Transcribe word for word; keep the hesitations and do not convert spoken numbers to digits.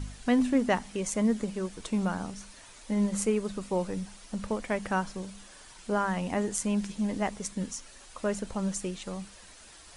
When through that he ascended the hill for two miles, and then the sea was before him, and Portray Castle, lying, as it seemed to him at that distance, close upon the seashore.